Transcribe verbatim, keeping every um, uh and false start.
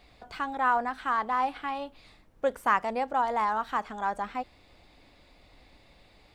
ทางเรานะคะได้ให้ปรึกษากันเรียบร้อยแล้วค่ะทางเราจะให้